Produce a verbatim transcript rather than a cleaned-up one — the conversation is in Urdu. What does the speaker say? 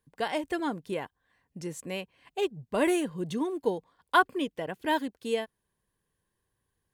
کا اہتمام کیا جس نے ایک بڑے ہجوم کو اپنی طرف راغب کیا۔